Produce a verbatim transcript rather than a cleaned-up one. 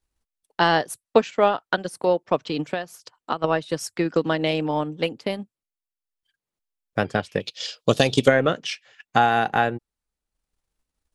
Uh, it's Bushra underscore property interest. Otherwise, just Google my name on LinkedIn. Fantastic. Well, thank you very much. Uh, and